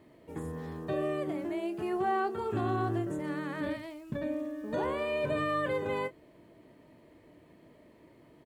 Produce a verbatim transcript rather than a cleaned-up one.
where they make you welcome all the time. Way down in